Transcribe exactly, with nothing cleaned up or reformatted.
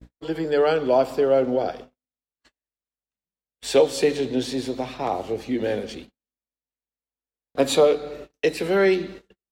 living their own life their own way. Self-centeredness is at the heart of humanity. And so it's a very